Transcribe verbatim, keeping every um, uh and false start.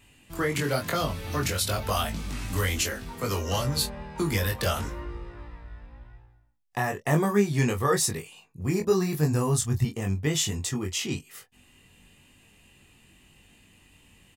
Grainger dot com or just stop by. Grainger, for the ones who get it done. At Emory University, we believe in those with the ambition to achieve.